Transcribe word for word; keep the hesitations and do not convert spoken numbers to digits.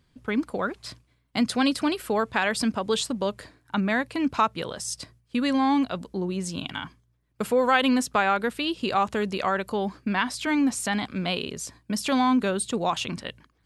Supreme Court. In twenty twenty-four, Patterson published the book American Populist, Huey Long of Louisiana. Before writing this biography, he authored the article Mastering the Senate Maze, Mister Long Goes to Washington,